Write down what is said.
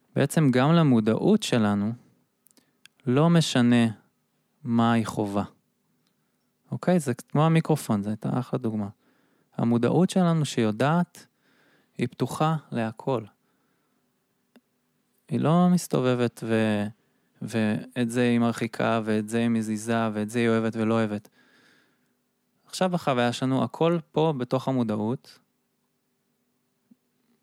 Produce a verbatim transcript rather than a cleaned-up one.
בעצם גם למודעות שלנו, לא משנה מה היא חובה. אוקיי? זה כמו המיקרופון, זו הייתה אחלה דוגמה. המודעות שלנו שיודעת, היא פתוחה להכל. היא לא מסתובבת ו... ואת זה היא מרחיקה, ואת זה היא מזיזה, ואת זה היא אוהבת ולא אוהבת. עכשיו בחוויה שלנו, הכל פה בתוך המודעות,